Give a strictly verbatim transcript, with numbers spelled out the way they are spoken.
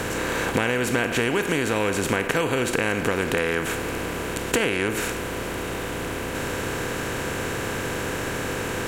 My name is Matt J. With me, as always, is my co-host and brother Dave. Dave?